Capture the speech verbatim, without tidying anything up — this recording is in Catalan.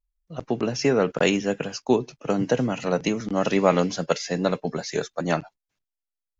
La població del país ha crescut però en termes relatius no arriba a l'onze per cent de la població espanyola.